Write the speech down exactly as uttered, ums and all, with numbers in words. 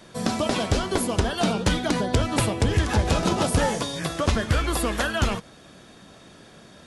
Tô pegando sua melhor amiga, pegando sua filha e pegando você. Tô pegando sua melhor amiga.